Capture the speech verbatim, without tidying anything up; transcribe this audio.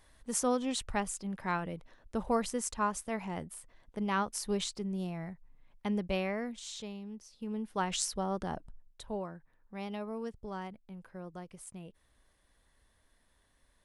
The soldiers pressed and crowded, the horses tossed their heads, the knout swished in the air, and the bare, shamed human flesh swelled up, tore, ran over with blood, and curled like a snake.